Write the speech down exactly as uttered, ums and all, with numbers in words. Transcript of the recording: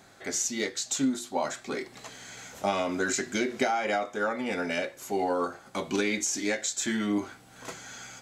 a C X two swash plate. Um, there's a good guide out there on the internet for a Blade C X two